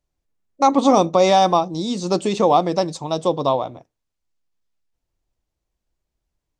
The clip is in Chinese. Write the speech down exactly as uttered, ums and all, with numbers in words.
那不是很悲哀吗？你一直的追求完美，但你从来做不到完美。